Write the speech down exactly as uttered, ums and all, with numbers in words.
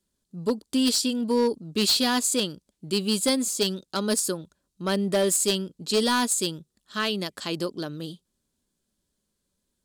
ꯚꯨꯛꯇꯤꯁꯤꯡꯕꯨ ꯕꯤꯁꯌꯁꯤꯡ, ꯗꯤꯚꯤꯖꯟꯁꯤꯡ ꯑꯃꯁꯨꯡ ꯃꯟꯗꯜꯁꯤꯡ ꯖꯤꯂꯥꯁꯤꯡ ꯍꯥꯏꯅ ꯈꯥꯏꯗꯣꯛꯂꯝꯃꯤ꯫